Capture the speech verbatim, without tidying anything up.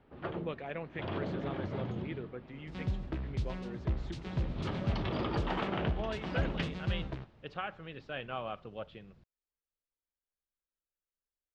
Look, I don't think Chris is on this level either, but do you think Jimmy Butler is a superstar? Well, he certainly, I mean, it's hard for me to say no after watching